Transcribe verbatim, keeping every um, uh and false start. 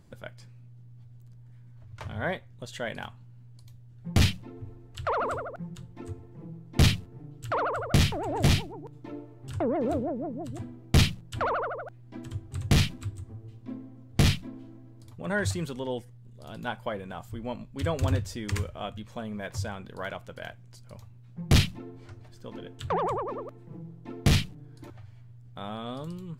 effect. All right, let's try it now. one hundred seems a little uh, not quite enough. We want we don't want it to uh, be playing that sound right off the bat. So still did it. Um,